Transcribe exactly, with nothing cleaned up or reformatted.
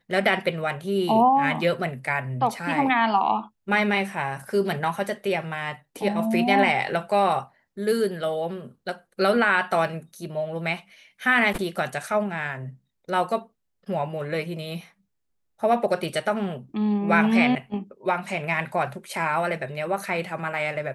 แล้วดันเป็นวันที่อ๋องานเยอะเหมือนกันใช่ตกที่ทำงานเหรอไม่ไม่ค่ะคือเหมือนน้องเขาจะเตรียมมาที่อ๋อออฟฟิศเนี่ยแหละแล้วก็ลื่นล้มแล้วแล้วลาตอนกี่โมงรู้ไหมห้านาทีก่อนจะเข้างานเราก็หัวหมุนเลยทีนี้เพราะว่าปกติจะต้องอืวางแผนมวางแผนงานก่อนทุกเช้าอะไรแบบเนี้ยว่าใครทำอะไรอะไรแบบ